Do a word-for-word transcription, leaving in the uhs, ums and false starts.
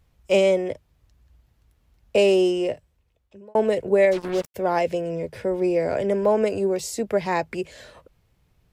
in a moment where you were thriving in your career, in a moment you were super happy,